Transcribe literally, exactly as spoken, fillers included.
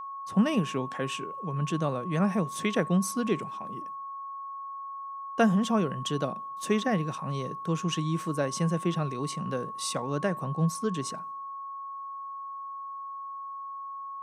从那个时候开始，我们知道了原来还有催债公司这种行业。但很少有人知道，催债这个行业多数是依附在现在非常流行的小额贷款公司之下。